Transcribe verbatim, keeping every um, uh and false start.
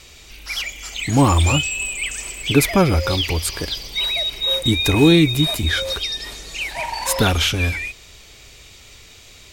мама, госпожа Компотская, и трое детишек. Старшая